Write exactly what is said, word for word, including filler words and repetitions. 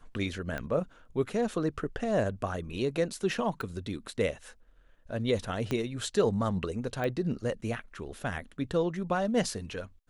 please remember, were carefully prepared by me against the shock of the Duke's death, and yet I hear you still mumbling that I didn't let the actual fact be told you by a messenger.